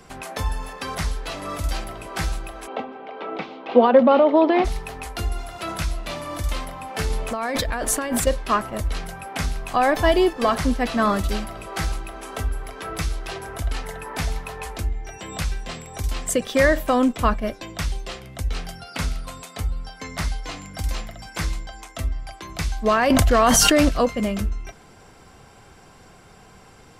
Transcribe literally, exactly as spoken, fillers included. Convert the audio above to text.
Water bottle holder. Large outside zip pocket. R F I D blocking technology. Secure phone pocket. Wide drawstring opening.